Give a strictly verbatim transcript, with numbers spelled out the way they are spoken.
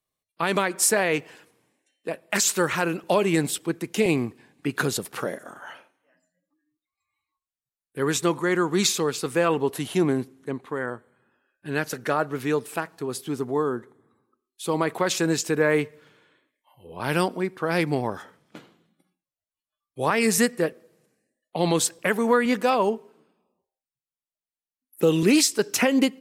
I might say that Esther had an audience with the king because of prayer. There is no greater resource available to humans than prayer. And that's a God-revealed fact to us through the Word. So my question is today, why don't we pray more? Why is it that almost everywhere you go, the least attended